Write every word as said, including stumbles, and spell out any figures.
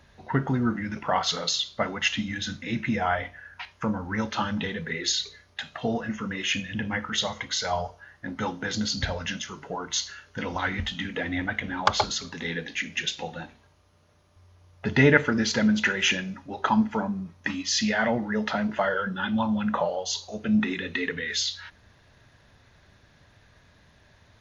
quickly review the process by which to use an A P I from a real-time database to pull information into Microsoft Excel and build business intelligence reports that allow you to do dynamic analysis of the data that you've just pulled in. The data for this demonstration will come from the Seattle Real-Time Fire nine one one Calls Open Data Database.